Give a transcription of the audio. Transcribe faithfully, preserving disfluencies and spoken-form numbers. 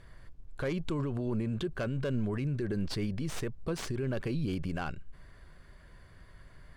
கைதொழுவோ நின்று கந்தன் மொழிந்திடுஞ் செய்தி செப்ப சிறுநகை எய்தினான்.